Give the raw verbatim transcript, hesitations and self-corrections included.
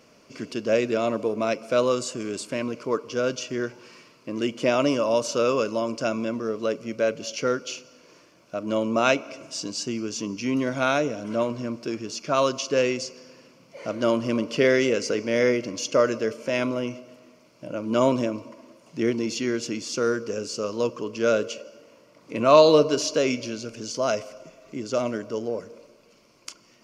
Today, the Honorable Mike Fellows, who is family court judge here in Lee County, also a longtime member of Lakeview Baptist Church. I've known Mike since he was in junior high. I've known him through his college days. I've known him and Carrie as they married and started their family. And I've known him during these years he served as a local judge. In all of the stages of his life, he has honored the Lord.